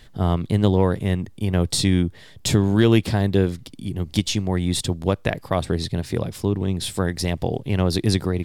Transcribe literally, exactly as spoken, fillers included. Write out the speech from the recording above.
um, in the lore, and you know to to really kind of you know get you more used to what that cross race is going to feel like. Fluid Wings, for example, you know is, is a great